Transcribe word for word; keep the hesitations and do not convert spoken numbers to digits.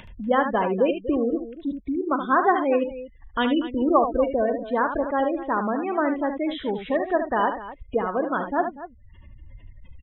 या guided tour किती महाग आहेत आणि टूर ऑपरेटर ज्या प्रकारे सामान्य माणसाचे शोषण करतात त्यावर माझा